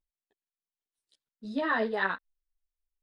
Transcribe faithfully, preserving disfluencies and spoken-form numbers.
Yeah, yeah.